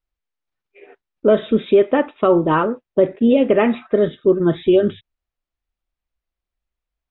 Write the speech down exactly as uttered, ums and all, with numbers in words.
La societat feudal patia grans transformacions.